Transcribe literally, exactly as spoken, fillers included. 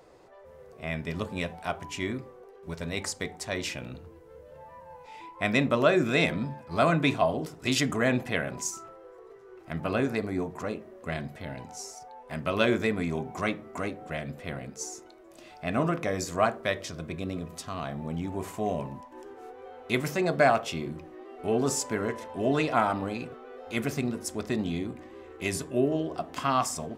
And they're looking at, up at you with an expectation. And then below them, lo and behold, there's your grandparents. And below them are your great-grandparents. And below them are your great-great-grandparents. And on it goes right back to the beginning of time when you were formed. Everything about you, all the spirit, all the armory, everything that's within you, is all a parcel